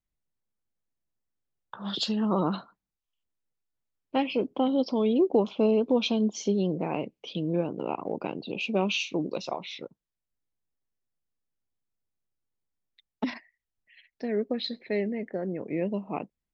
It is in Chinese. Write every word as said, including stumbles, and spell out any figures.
啊，这样啊。但是但是从英国飞洛杉矶应该挺远的吧？我感觉是不是要十五个小时？对，如果是飞那个纽约的话，